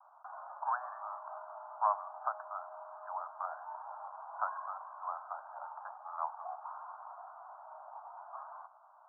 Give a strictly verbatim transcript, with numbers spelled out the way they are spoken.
Texas, U S A. Texas, U S A. Yeah, Kate Southwark.